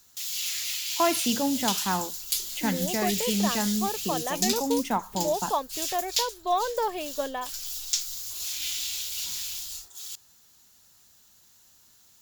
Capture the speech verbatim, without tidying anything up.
開始工作後，循序漸進調整工作步伐。ମୋ କମ୍ପ୍ୟୁଟରଟା ବନ୍ଦ ହେଇଗଲା।